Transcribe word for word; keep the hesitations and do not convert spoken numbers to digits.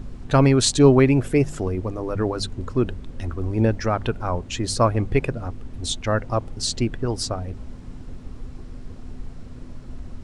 Tommy was still waiting faithfully when the letter was concluded, and when Lena dropped it out, she saw him pick it up and start up the steep hillside.